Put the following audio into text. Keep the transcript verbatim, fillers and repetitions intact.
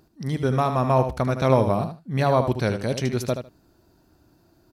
niby mama małpka metalowa miała butelkę, czyli dostarczyła